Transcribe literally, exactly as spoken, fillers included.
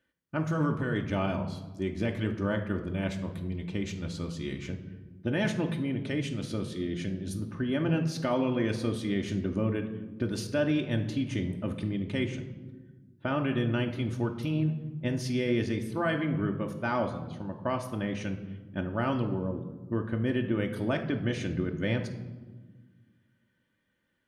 I'm Trevor Perry Giles, the Executive Director of the National Communication Association. The National Communication Association is the preeminent scholarly association devoted to the study and teaching of communication. Founded in nineteen fourteen, N C A is a thriving group of thousands from across the nation and around the world who are committed to a collective mission to advance